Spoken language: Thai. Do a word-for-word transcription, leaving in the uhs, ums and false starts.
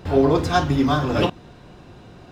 โอ้รสชาติดีมากเลย